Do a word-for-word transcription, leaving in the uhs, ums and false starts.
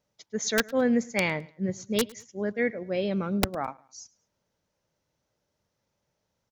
to the circle in the sand, and the snake slithered away among the rocks.